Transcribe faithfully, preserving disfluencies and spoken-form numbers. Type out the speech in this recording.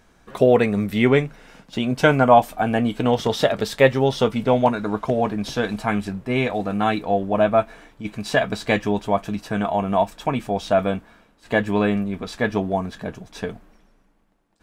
recording and viewing. So you can turn that off, and then you can also set up a schedule. So if you don't want it to record in certain times of the day or the night or whatever, you can set up a schedule to actually turn it on and off twenty-four seven. Scheduling, you've got schedule one and schedule two.